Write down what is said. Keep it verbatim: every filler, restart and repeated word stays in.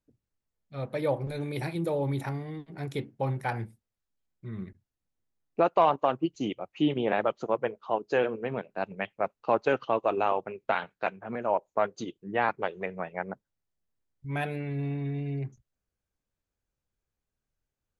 เออประโยคนึงมีทั้งอินโดมีทั้งอังกฤษปนกันอืมแล้วตอนตอนพี่จีบอะพี่มีอะไรแบบรู้สึกว่าเป็น culture มันไม่เหมือนกันไหมแบบ culture เขากับเรามันต่างกันถ้าไม่เราแบบตอนจีบมันยากหน่อยหนึ่งหน่อยงั้นนะมัน